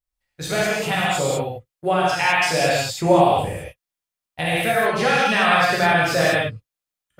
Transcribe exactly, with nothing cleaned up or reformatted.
The special counsel wants access to all of it. And a federal judge now has come out and said,